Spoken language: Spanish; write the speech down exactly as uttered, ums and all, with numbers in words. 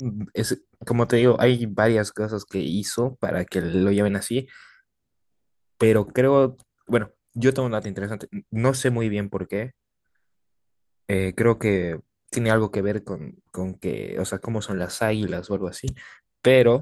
Es, como te digo, hay varias cosas que hizo para que lo llamen así, pero creo, bueno, yo tengo un dato interesante, no sé muy bien por qué, eh, creo que tiene algo que ver con, con que, o sea, cómo son las águilas o algo así, pero